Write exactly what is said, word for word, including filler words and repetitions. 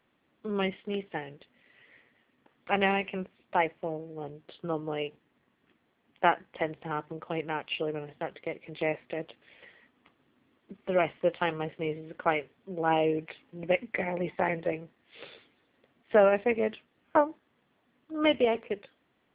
my sneeze sound. I know I can stifle, and normally that tends to happen quite naturally when I start to get congested. The rest of the time my sneezes are quite loud and a bit girly sounding. So I figured, oh, maybe I could